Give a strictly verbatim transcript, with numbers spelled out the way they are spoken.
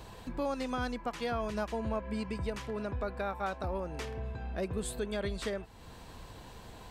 po ni Manny Pacquiao na kung mabibigyan po ng pagkakataon ay gusto niya rin siyempre